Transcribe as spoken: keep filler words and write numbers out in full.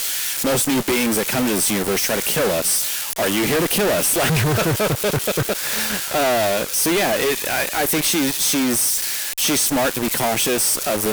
most new beings that come to this universe try to kill us. Are you here to kill us? Like, uh, so yeah, it, I, I think she, she's she's smart to be cautious of the